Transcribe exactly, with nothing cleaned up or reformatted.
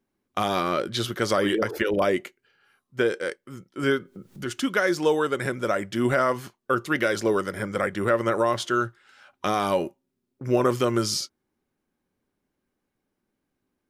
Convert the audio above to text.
uh, just because I, I feel like the, the there's two guys lower than him that I do have, or three guys lower than him that I do have in that roster. Uh, one of them is